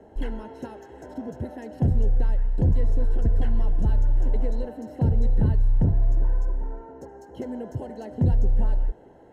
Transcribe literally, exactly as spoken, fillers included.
Came my top, stupid bitch, I ain't trust no dot. Don't get switched trying to come my block. It get lit from sliding with dots. Came in the party like he got the block.